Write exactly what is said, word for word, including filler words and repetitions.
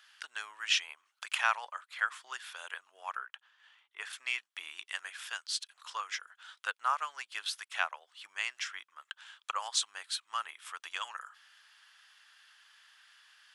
The new regime, the cattle are carefully fed and watered, if need be in a fenced enclosure that not only gives the cattle humane treatment, but also makes money for the owner.